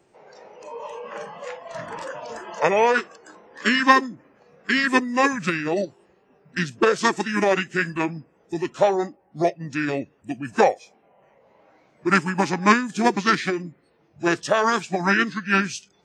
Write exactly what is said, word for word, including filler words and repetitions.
And I, even, even no deal is better for the United Kingdom than the current rotten deal that we've got. But if we were to move to a position where tariffs were reintroduced